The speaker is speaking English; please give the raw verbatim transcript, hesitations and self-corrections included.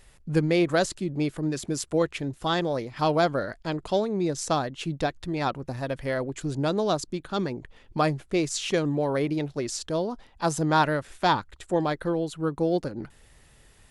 The maid rescued me from this misfortune finally, however, and calling me aside, she decked me out with a head of hair which was nonetheless becoming. My face shone more radiantly still, as a matter of fact, for my curls were golden.